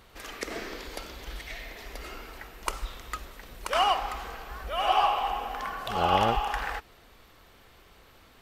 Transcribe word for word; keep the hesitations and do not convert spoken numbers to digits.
Đó.